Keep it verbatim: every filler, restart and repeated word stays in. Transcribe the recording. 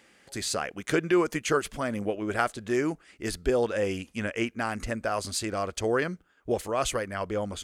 Multi-site. We couldn't do it through church planning. What we would have to do is build a, you know, eight, nine, ten thousand seat auditorium. Well, for us right now, it'd be almost